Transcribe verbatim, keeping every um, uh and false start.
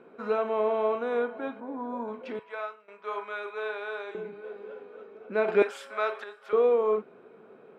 زمانه بگو که گندم ری نه قسمت تو